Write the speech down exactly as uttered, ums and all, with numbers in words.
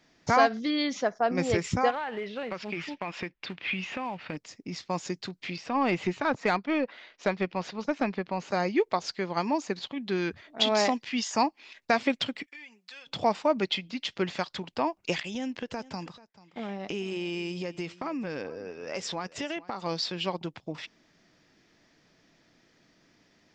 sa Ça vie, sa mais famille, c'est et ça, cetera. Les gens, ils parce s'en qu'il se foutent. pensait tout puissant en fait. Il se pensait tout puissant et c'est ça, c'est un peu, ça me fait penser, pour ça, ça me fait penser à You parce que vraiment, c'est le truc de, tu te sens Ouais. puissant, tu as fait le truc une, deux, trois fois, bah, tu te dis, tu peux le faire tout le temps et rien ne peut t'atteindre. Ouais. Et il y a des femmes, euh, elles sont attirées par euh, ce genre de profil.